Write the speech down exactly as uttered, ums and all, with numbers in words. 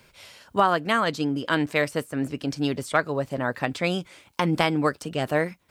while acknowledging the unfair systems we continue to struggle with in our country, and then work together